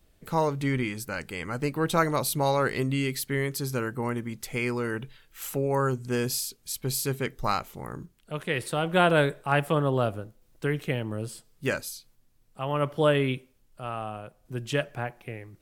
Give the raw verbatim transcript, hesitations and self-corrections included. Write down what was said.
Call of Duty is that game. I think we're talking about smaller indie experiences that are going to be tailored for this specific platform. Okay, so I've got an iPhone eleven, three cameras. Yes. I want to play uh, the Jetpack game.